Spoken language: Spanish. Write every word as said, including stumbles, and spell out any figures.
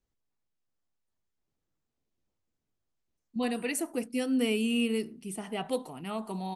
Bueno, pero eso es cuestión de ir quizás de a poco, ¿no? Como